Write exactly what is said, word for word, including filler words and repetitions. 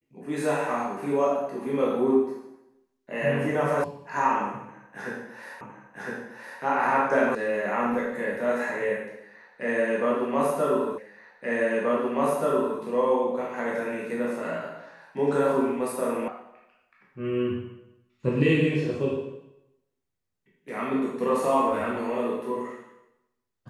وفي صحة وفي وقت وفي مجهود، آه، وفي نفس هعمل. ه- هبدأ. آه، عندك ثلاث حاجات، آه، برضو ماستر ودكتوراه. آه، برضو ماستر ودكتوراه وكم حاجة تانية كده، فممكن اخد الماستر. امم طب ليه ليه مش هتاخدها؟ يا عم الدكتوراه صعبة يا عم، هو انا دكتور؟